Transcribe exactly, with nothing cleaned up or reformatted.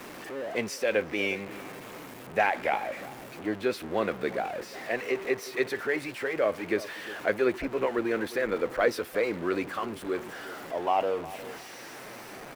instead of being that guy. You're just one of the guys. And it, it's it's a crazy trade-off, because I feel like people don't really understand that the price of fame really comes with a lot of